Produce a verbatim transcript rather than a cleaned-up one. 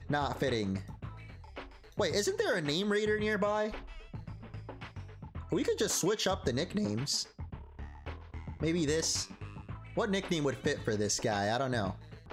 Not fitting. Wait, isn't there a name raider nearby? We could just switch up the nicknames. Maybe this. What nickname would fit for this guy? I don't know.